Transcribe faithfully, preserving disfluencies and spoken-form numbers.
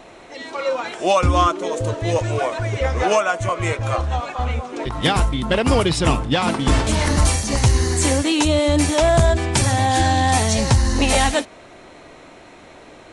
Whole war toast to Portmore, the whole of Jamaica. Yard beat, but I know this, you know, yard beat. Till the end of time, we have a